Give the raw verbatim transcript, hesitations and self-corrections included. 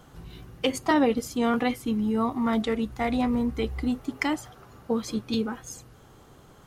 Esta versión recibió mayoritariamente críticas positivas.